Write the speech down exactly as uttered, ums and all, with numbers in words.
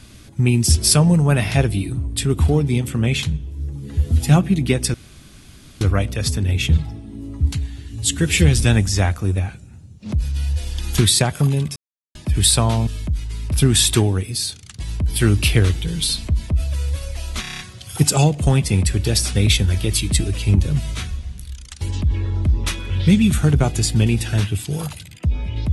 means someone went ahead of you to record the information to help you to get to the right destination. Scripture has done exactly that. Through sacrament, through song, through stories, through characters. It's all pointing to a destination that gets you to a kingdom. Maybe you've heard about this many times before,